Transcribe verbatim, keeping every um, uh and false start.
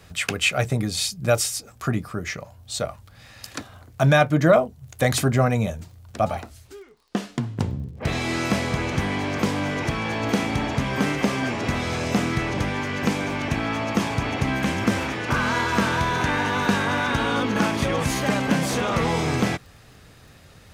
which I think is, that's pretty crucial. So I'm Matt Boudreau. Thanks for joining in. Bye-bye.